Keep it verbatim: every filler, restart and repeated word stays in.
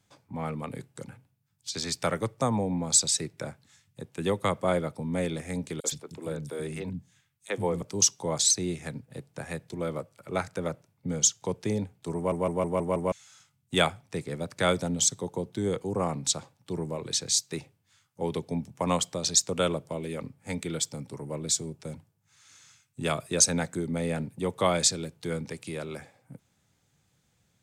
maailman ykkönen. Se siis tarkoittaa muun muassa sitä, että joka päivä kun meille henkilöstö tulee töihin, he voivat uskoa siihen, että he tulevat, lähtevät myös kotiin turvallisesti ja tekevät käytännössä koko työuransa turvallisesti. Outokumpu panostaa siis todella paljon henkilöstön turvallisuuteen ja, ja se näkyy meidän jokaiselle työntekijälle